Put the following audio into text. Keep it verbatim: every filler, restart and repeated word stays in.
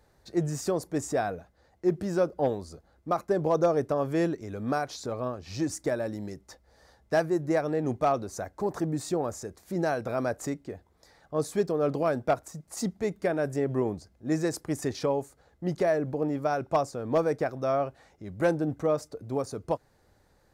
Édition spéciale. Épisode onze. Martin Brodeur est en ville et le match se rend jusqu'à la limite. David Desharnais nous parle de sa contribution à cette finale dramatique. Ensuite, on a le droit à une partie typique canadien Bruins. Les esprits s'échauffent, Michael Bournival passe un mauvais quart d'heure et Brandon Prost doit se porter.